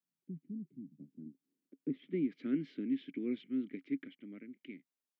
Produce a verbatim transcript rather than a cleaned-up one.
تُہۍ چھُو نہٕ ٹھیٖک باسان أسۍ چھِنہٕ یژھان سٲنِس سٹورَس منٛز گژھِ کسٹمرن کینٛہہ